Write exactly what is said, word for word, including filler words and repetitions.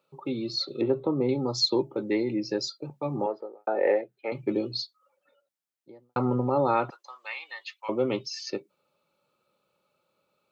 Isso, eu já tomei uma sopa deles, é super famosa lá, é Campbell's. E é numa lata também, né, tipo, obviamente se você